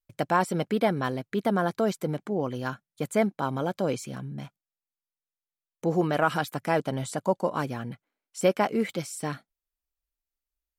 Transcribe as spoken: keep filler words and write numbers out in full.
että pääsemme pidemmälle pitämällä toistemme puolia ja tsemppaamalla toisiamme. Puhumme rahasta käytännössä koko ajan, sekä yhdessä